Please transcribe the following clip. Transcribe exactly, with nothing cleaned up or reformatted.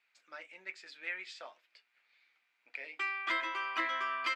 My index is very soft. Okay?